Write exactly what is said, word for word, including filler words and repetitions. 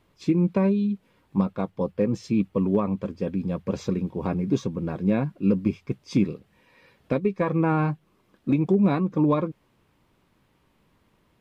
cintai, maka potensi peluang terjadinya perselingkuhan itu sebenarnya lebih kecil. Tapi karena lingkungan keluarga